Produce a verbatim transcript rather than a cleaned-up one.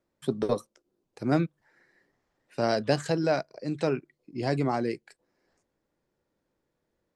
في الضغط، تمام؟ فده خلى انتر يهاجم عليك.